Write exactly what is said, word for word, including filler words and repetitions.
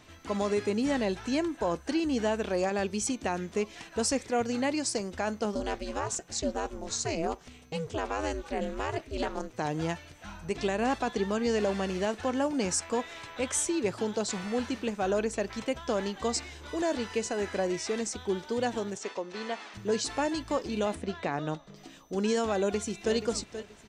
Como detenida en el tiempo, Trinidad regala al visitante los extraordinarios encantos de una vivaz ciudad-museo enclavada entre el mar y la montaña. Declarada Patrimonio de la Humanidad por la UNESCO, exhibe junto a sus múltiples valores arquitectónicos una riqueza de tradiciones y culturas donde se combina lo hispánico y lo africano. Unido a valores históricos